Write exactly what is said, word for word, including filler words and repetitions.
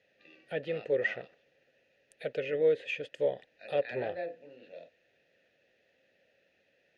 один Пуруша. Это живое существо, атма.